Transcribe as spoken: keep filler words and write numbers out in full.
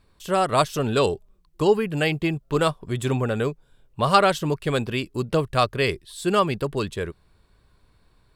రాష్ట్రంలో Covid nineteen పునః విజృంభణను మహారాష్ట్ర ముఖ్యమంత్రి ఉద్ధవ్ ఠాక్రే సునామీతో పోల్చారు.